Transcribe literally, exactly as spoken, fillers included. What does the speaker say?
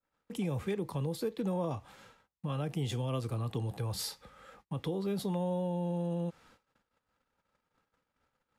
期が増える可能性っていうのは、まあ、なきにしもあらずかなと思ってます。まあ、当然その